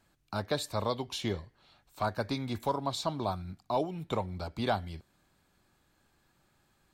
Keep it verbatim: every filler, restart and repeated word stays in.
Aquesta reducció fa que tingui forma semblant a un tronc de piràmide.